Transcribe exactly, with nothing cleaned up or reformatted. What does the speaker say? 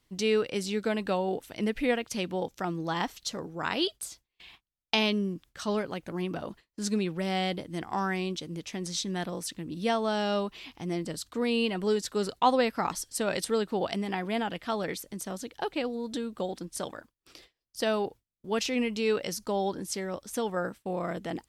do is you're going to go in the periodic table from left to right and color it like the rainbow. This is going to be red, and then orange, and the transition metals are going to be yellow, and then it does green and blue. It goes all the way across. So it's really cool. And then I ran out of colors, and so I was like, okay, we'll do gold and silver. So what you're going to do is gold and silver for the